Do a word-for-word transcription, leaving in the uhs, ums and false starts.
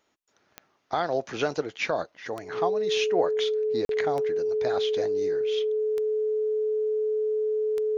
Arnold presented a chart showing how many storks he had counted in the past ten years.